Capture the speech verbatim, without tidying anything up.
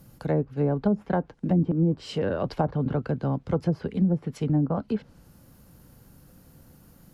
Krajowy Autostrad będzie mieć otwartą drogę do procesu inwestycyjnego i